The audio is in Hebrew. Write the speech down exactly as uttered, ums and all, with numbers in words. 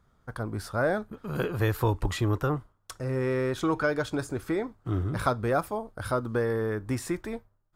כאן בישראל. ואיפה פוגשים אותם? יש לנו כרגע שני סניפים, אחד ביפו, אחד ב-D-City.